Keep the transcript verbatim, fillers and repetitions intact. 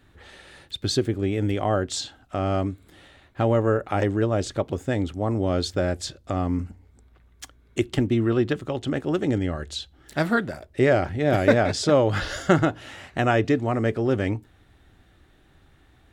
specifically in the arts. Um, however, I realized a couple of things. One was that um, it can be really difficult to make a living in the arts. I've heard that. Yeah, yeah, yeah. So, and I did want to make a living.